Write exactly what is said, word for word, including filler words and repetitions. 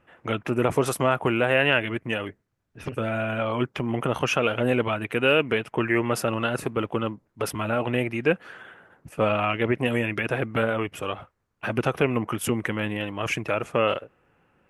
جربت اديلها فرصة اسمعها كلها، يعني عجبتني قوي. فقلت ممكن اخش على الاغاني اللي بعد كده. بقيت كل يوم مثلا وانا قاعد في البلكونة بسمع لها اغنية جديدة، فعجبتني قوي يعني، بقيت احبها قوي بصراحة. حبيتها اكتر من ام كلثوم كمان، يعني ما اعرفش انت عارفة